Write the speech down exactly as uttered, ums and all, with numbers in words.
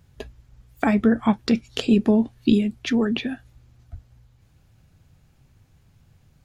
Fiber optic cable via Georgia.